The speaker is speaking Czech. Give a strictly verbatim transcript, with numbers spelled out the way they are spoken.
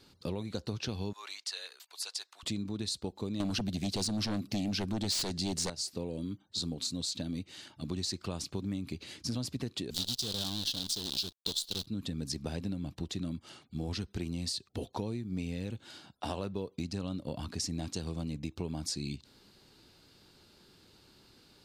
logika toho, čo hovoríte, v podstate Putin bude spokojný a môže byť víťazom už len tým, že bude sedieť za stolom s mocnosťami a bude si klásť podmienky. Chcem sa vám spýtať, vidíte reálne šance, že to stretnutie medzi Bidenom a Putinom môže priniesť pokoj, mier, alebo ide len o akési naťahovanie diplomácií?